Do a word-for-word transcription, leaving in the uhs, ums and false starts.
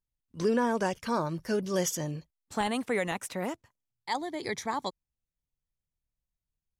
Blue Nile dot com, code LISTEN. Planning for your next trip? Elevate your travel